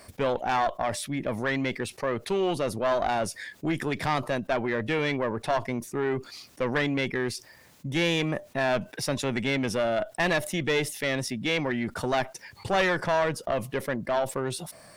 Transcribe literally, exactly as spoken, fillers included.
built out our suite of Rainmakers Pro tools, as well as weekly content that we are doing where we're talking through the Rainmakers game. Uh, essentially, the game is a N F T-based fantasy game where you collect player cards of different golfers